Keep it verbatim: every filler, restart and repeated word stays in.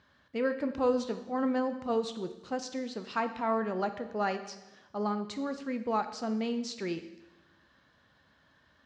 They were composed of ornamental posts with clusters of high-powered electric lights along two or three blocks on Main Street.